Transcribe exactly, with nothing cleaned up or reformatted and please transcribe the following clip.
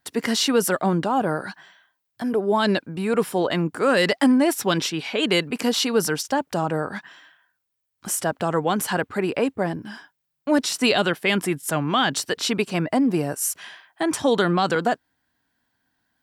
because she was their own daughter, and one beautiful and good, and this one she hated because she was her stepdaughter. The stepdaughter once had a pretty apron, which the other fancied so much that she became envious and told her mother that